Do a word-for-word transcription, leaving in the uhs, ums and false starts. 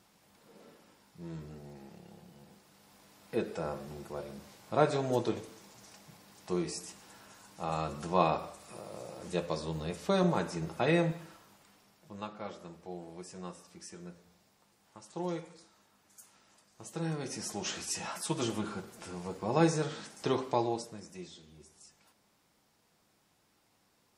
Это, мы говорим, радиомодуль, то есть два диапазона эф эм, один а эм, на каждом по восемнадцать фиксированных настроек. Настраивайте, слушайте. Отсюда же выход в эквалайзер трехполосный, здесь же